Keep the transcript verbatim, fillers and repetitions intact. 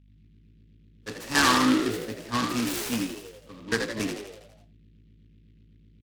The town is the county seat of Ripley.